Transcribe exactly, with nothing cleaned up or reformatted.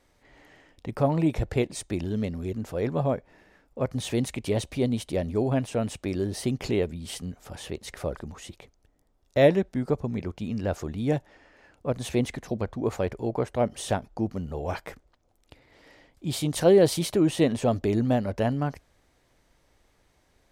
Det Kongelige Kapel spillede menuetten for Elverhøj, og den svenske jazzpianist Jan Johansson spillede Sinclair-visen for svensk folkemusik. Alle bygger på melodien La Folia, og den svenske troubadour Fred Åkerström sang Gubben Noak. I sin tredje og sidste udsendelse om Bellman og Danmark